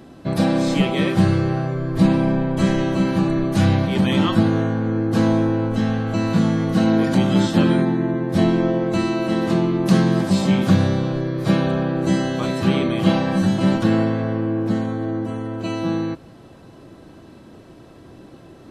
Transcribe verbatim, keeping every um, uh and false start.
C again, E minor, A major seven, C, five three minor,